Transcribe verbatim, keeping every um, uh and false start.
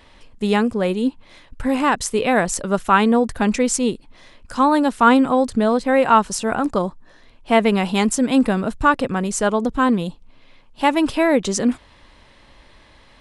The young lady, perhaps the heiress of a fine old country seat, calling a fine old military officer uncle, having a handsome income of pocket money settled upon me, having carriages and